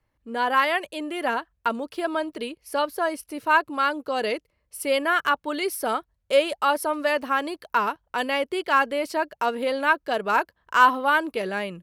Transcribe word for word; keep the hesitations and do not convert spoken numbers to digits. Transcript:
नारायण इन्दिरा आ मुख्यमन्त्री सबसँ इस्तीफाक माँग करैत सेना आ पुलिस सँ एहि असंवैधानिक आ अनैतिक आदेशक अवहेलना करबाक आह्वान कयलनि।